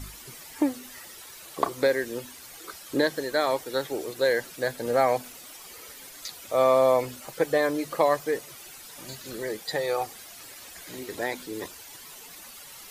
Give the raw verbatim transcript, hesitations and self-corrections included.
It was better than nothing at all, because that's what was there, nothing at all. Um, I put down new carpet. You can't really tell. I need to vacuum it.